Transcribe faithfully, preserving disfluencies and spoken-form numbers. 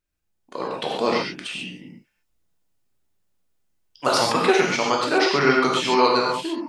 Bah, j'entends pas, j'ai des petits. Bah, c'est un podcast, je me suis en maquillage, quoi, je- comme si je regardais un film.